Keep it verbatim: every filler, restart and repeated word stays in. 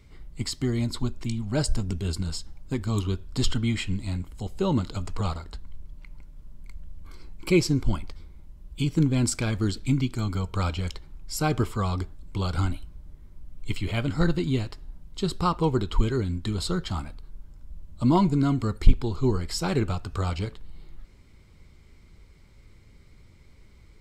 experience with the rest of the business that goes with distribution and fulfillment of the product. Case in point, Ethan Van Sciver's Indiegogo project, Cyberfrog Blood Honey. If you haven't heard of it yet, just pop over to Twitter and do a search on it. Among the number of people who are excited about the project